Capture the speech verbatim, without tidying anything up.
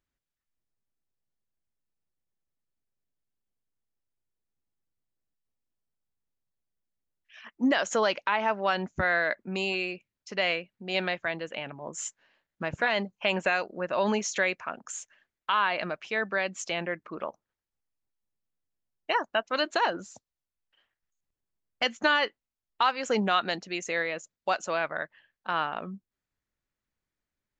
No, so like I have one for me today. Me and my friend as animals. My friend hangs out with only stray punks. I am a purebred standard poodle. Yeah, that's what it says. It's not obviously not meant to be serious whatsoever. Um,